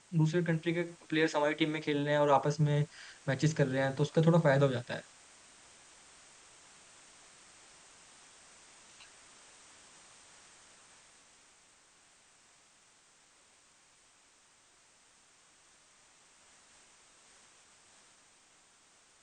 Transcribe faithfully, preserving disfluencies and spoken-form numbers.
दूसरे कंट्री के प्लेयर्स हमारी टीम में खेल रहे हैं और आपस में मैचेस कर रहे हैं, तो उसका थोड़ा फ़ायदा हो जाता है।